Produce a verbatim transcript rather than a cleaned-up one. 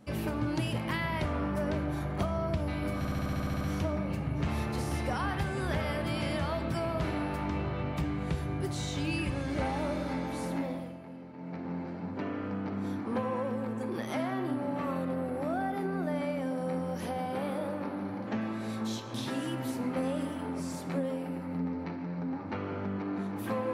From the anger, oh, oh, just gotta let it all go. But she loves me more than anyone who wouldn't lay her hand. She keeps me spring.